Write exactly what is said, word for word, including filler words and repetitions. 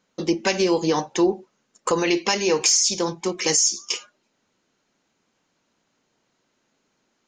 des palais orientaux comme les palais occidentaux classiques.